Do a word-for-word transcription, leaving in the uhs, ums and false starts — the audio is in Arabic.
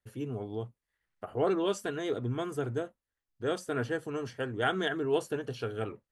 فين والله. فحوار الواسطه ان هي يبقى بالمنظر ده، ده يا اسطى انا شايفه انه مش حلو. يا عم اعمل الواسطه ان انت تشغله،